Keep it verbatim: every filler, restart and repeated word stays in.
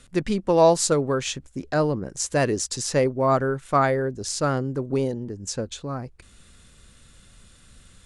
The people also worshipped the elements, that is to say, water, fire, the sun, the wind, and such like.